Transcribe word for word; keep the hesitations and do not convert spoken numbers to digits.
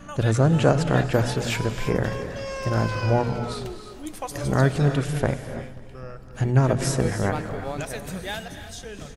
that as unjust our justice should appear in eyes of mortals is an argument of faith, and not of sin heretical.